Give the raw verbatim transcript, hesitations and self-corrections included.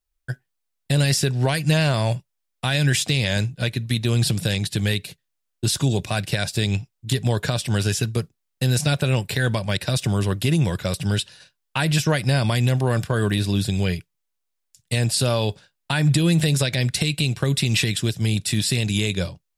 And I said, right now, I understand I could be doing some things to make the School of Podcasting get more customers. I said, but, and it's not that I don't care about my customers or getting more customers. I just right now, my number one priority is losing weight. And so I'm doing things like I'm taking protein shakes with me to San Diego